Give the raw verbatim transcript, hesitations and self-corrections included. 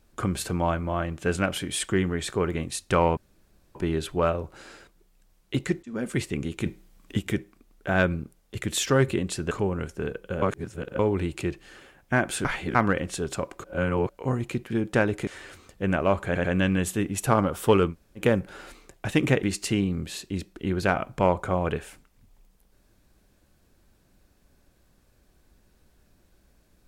comes to my mind. There's an absolute screamer he scored against Derby as well. He could do everything. He could he could um, he could stroke it into the corner of the, uh, of the goal. He could absolutely hammer it into the top corner, or or he could do delicate in that locker. And then there's the, his time at Fulham again. I think at his teams, he's, he was at Bar Cardiff.